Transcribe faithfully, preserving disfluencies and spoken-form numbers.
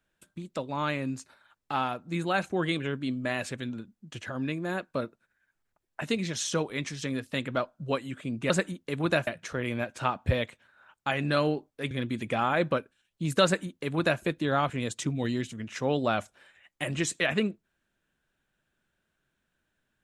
beat the Lions. Uh, these last four games are going to be massive in determining that, but I think it's just so interesting to think about what you can get with that trading that top pick. I know he's going to be the guy, but he does it with that fifth year option. He has two more years of control left, and just I think